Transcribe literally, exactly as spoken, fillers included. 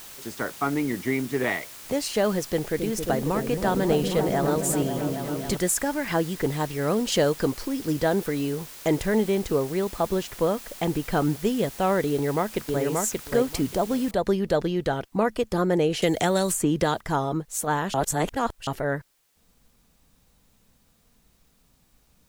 to start funding your dream today. This show has been produced by Market Domination, L L C. To discover how you can have your own show completely done for you and turn it into a real published book and become the authority in your marketplace, in your marketplace. Go to w w w dot market domination l l c dot com slash offer.